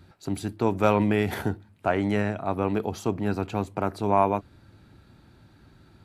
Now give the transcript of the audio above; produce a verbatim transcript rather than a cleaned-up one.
jsem si to velmi tajně a velmi osobně začal zpracovávat.